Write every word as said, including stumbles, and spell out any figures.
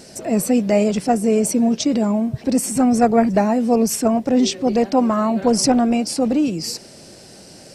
essa ideia de fazer esse mutirão. Precisamos aguardar a evolução para a gente poder tomar um posicionamento sobre isso.